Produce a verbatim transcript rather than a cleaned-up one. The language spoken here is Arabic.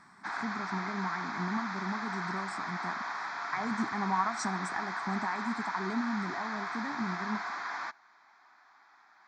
خبرة في مجال معين، إنما البرمجة دي دراسة. أنت عادي، أنا ما أعرفش، أنا باسألك، هو أنت عادي تتعلمها من الأول كده من غير ما